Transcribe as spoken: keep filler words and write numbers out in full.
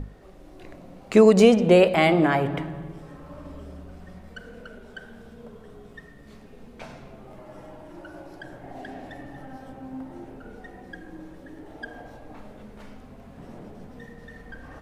Q G is day and night.